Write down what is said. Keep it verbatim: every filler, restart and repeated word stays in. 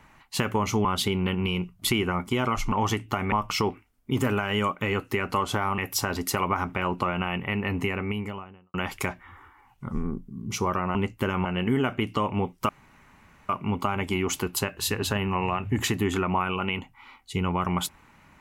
Sepon suuntaan sinne, niin siitä on kierros osittain maksu. Itsellä ei ole, ei ole tietoa, sehän on etsää, sitten siellä on vähän peltoja ja näin. En, en tiedä minkälainen on ehkä mm, suoraan annittelemainen ylläpito, mutta, mutta ainakin just, että se, se, se ollaan yksityisillä mailla, niin siinä on varmasti